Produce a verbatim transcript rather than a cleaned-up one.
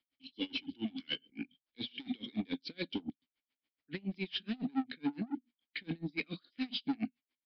solchen Dummheiten. Es steht doch in der Zeitung. Wenn Sie schreiben können, können Sie auch zeichnen.